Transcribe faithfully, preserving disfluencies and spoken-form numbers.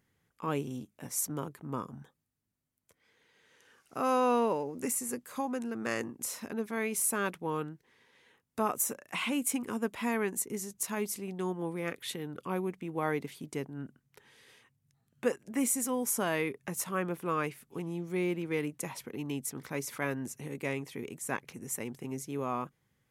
that is a smug mum. Oh, this is a common lament and a very sad one. But hating other parents is a totally normal reaction. I would be worried if you didn't. But this is also a time of life when you really, really desperately need some close friends who are going through exactly the same thing as you are.